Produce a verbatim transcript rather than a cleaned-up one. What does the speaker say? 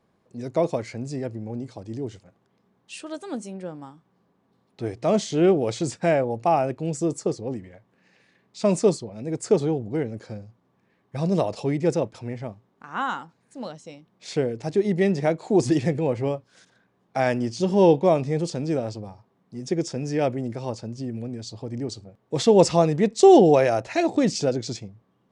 你的高考成绩要比模拟考低六十分。说的这么精准吗？对，当时我是在我爸公司的厕所里边上厕所呢，那个厕所有五个人的坑，然后那老头一定要在我旁边上啊，这么恶心？是，他就一边解开裤子一边跟我说：“哎，你之后过两天出成绩了是吧？你这个成绩要比你高考成绩模拟的时候低六十分。”我说：“我操，你别咒我呀，太晦气了这个事情。”